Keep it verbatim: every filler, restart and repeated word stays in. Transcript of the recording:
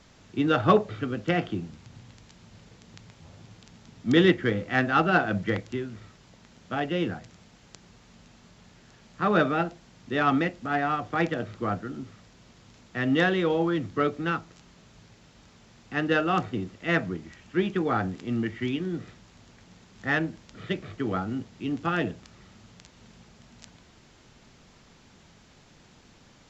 in the hopes of attacking military and other objectives by daylight. However, they are met by our fighter squadrons and nearly always broken up, and their losses average three to one in machines and six to one in pilots.